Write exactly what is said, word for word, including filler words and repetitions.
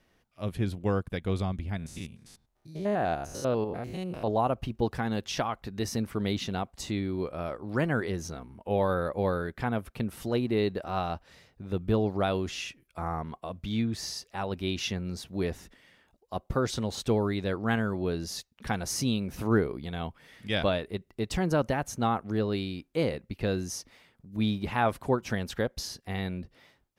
of his work that goes on behind the scenes. Yeah, so I think a lot of people kind of chalked this information up to uh, Rennerism, or or kind of conflated uh, the Bill Rauch um, abuse allegations with a personal story that Renner was kind of seeing through, you know? Yeah. But it, it turns out that's not really it, because we have court transcripts, and